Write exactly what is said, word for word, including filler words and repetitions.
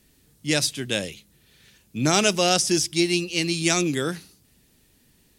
yesterday. None of us is getting any younger.